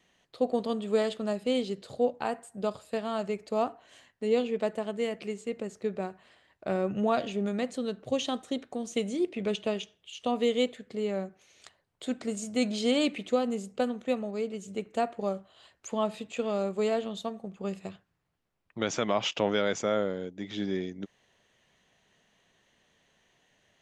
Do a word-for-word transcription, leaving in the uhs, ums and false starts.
Trop contente du voyage qu'on a fait et j'ai trop hâte d'en refaire un avec toi. D'ailleurs, je vais pas tarder à te laisser parce que bah euh, moi, je vais me mettre sur notre prochain trip qu'on s'est dit. Et puis bah, je t'a- je t'enverrai toutes les, euh, toutes les idées que j'ai. Et puis toi, n'hésite pas non plus à m'envoyer les idées que tu as pour, euh, pour un futur euh, voyage ensemble qu'on pourrait faire. Bah, ça marche, je t'enverrai ça euh, dès que j'ai des